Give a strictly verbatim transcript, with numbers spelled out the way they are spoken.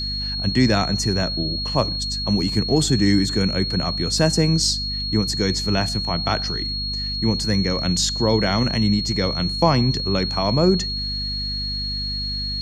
and do that until they're all closed. And what you can also do is go and open up your settings. You want to go to the left and find battery. You want to then go and scroll down, and you need to go and find low power mode.